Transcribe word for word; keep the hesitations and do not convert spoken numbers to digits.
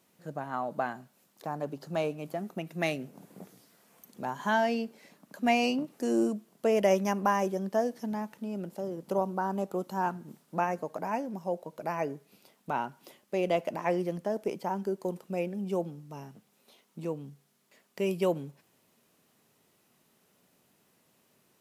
คือบ่าวบ่าการเอาไปเขมรไงจังเขมรเขมรบ่าให้เขมรคือไปได้ยำใบจังเตอขนาดนี้มันphảiตรวมบ้านในโปรธามใบก็กระได้มาหกก็กระได้บ่าไปได้กระได้จังเตอเปจ้างคือคนเขมรนั่งยมบ่ายมเกยยม